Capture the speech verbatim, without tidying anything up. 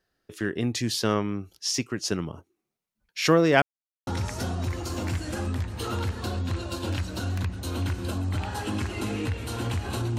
if you're into some secret cinema. Shortly after